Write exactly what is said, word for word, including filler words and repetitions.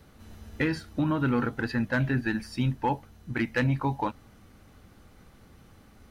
Es uno de los representantes del synthpop británico contemporáneo.